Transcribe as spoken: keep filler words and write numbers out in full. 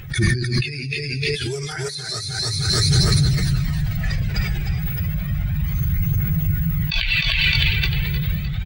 to a maximum.